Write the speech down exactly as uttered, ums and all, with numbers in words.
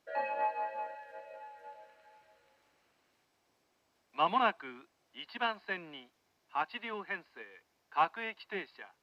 まもなくいちばん線にはちりょう編成各駅停車